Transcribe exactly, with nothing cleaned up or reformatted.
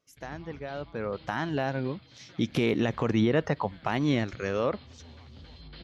Es tan delgado pero tan largo y que la cordillera te acompañe alrededor.